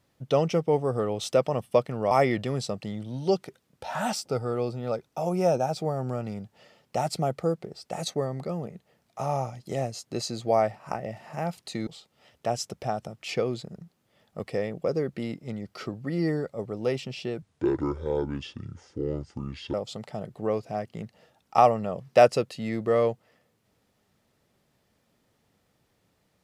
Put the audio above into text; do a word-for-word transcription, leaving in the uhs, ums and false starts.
Don't jump over hurdles, step on a fucking rock. While you're doing something, you look past the hurdles and you're like, oh yeah, that's where I'm running. That's my purpose. That's where I'm going. Ah, yes, this is why I have to. That's the path I've chosen. Okay, whether it be in your career, a relationship, better habits that you form for yourself, some kind of growth hacking, I don't know. That's up to you, bro.